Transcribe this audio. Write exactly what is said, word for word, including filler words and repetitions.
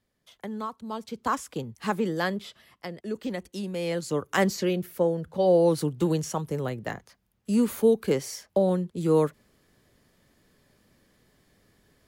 and not multitasking, having lunch and looking at emails or answering phone calls or doing something like that. You focus on your